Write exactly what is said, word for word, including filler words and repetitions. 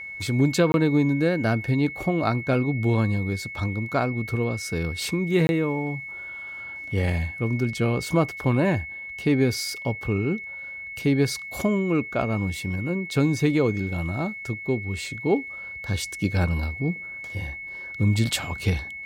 혹시 문자 보내고 있는데 남편이 콩 안 깔고 뭐하냐고 해서 방금 깔고 들어왔어요. 신기해요. 예, 여러분들 저 스마트폰에 케이비에스 어플 케이비에스 콩을 깔아놓으시면은 전 세계 어딜 가나 듣고 보시고 다시 듣기 가능하고, 예, 음질 좋게